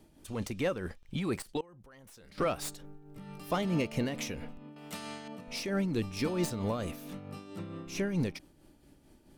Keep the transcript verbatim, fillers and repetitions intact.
When together, you explore Branson. Trust, finding a connection, sharing the joys in life, sharing the